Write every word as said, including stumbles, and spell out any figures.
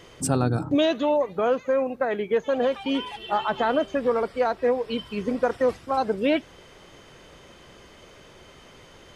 अच्छा लगा। में जो गर्ल्स हैं उनका एलिगेशन है कि अचानक से जो लड़के आते हैं वो टीजिंग करते हैं, उसके बाद रेट